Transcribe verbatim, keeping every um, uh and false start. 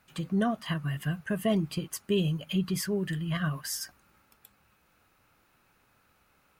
It did not, however, prevent its being a disorderly house.